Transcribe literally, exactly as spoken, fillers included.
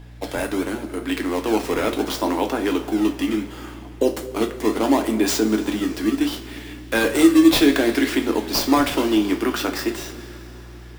Spijt hoor, hè. We blikken nog altijd wat vooruit, want er staan nog altijd hele coole dingen op het programma in december drieëntwintig. Eén uh, dingetje kan je terugvinden op de smartphone die in je broekzak zit.